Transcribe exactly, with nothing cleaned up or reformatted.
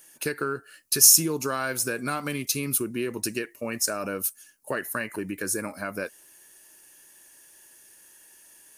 kicker to seal drives that not many teams would be able to get points out of, quite frankly, because they don't have that.